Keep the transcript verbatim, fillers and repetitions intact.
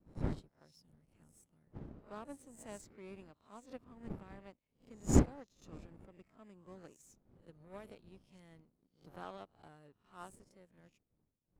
she parks in her counselor. Robinson says creating a positive home environment can discourage children from becoming bullies. The more that you can develop a positive, nurture,